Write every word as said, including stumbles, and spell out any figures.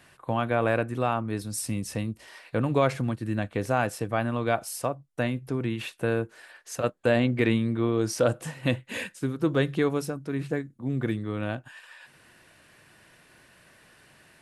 com a galera de lá mesmo, assim, sem... Eu não gosto muito de ir naqueles, ah, você vai num lugar, só tem turista, só tem gringo, só tem... Tudo bem que eu vou ser um turista, um gringo, né?